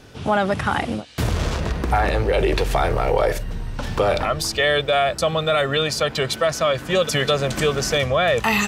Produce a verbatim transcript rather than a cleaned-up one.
one of a kind. I am ready to find my wife, but I'm scared that someone that I really start to express how I feel to doesn't feel the same way. I had